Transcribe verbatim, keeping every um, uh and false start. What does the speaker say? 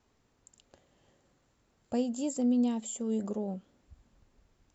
пойди за меня всю игру